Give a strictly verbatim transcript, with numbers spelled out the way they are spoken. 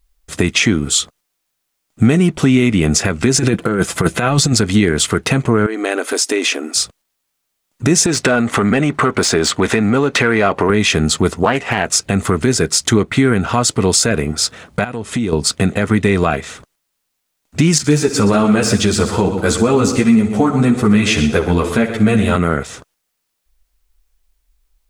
if they choose. Many Pleiadians have visited Earth for thousands of years for temporary manifestations. This is done for many purposes within military operations with white hats and for visits to appear in hospital settings, battlefields, and everyday life. These visits allow messages of hope as well as giving important information that will affect many on Earth.